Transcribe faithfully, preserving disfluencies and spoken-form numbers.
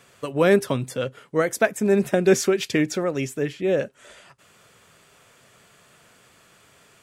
that weren't Hunter were expecting the Nintendo Switch two to release this year.